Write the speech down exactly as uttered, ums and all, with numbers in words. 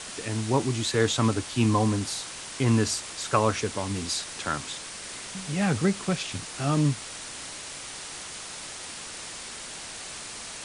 And what would you say are some of the key moments in this scholarship on these terms? Yeah, great question. Um,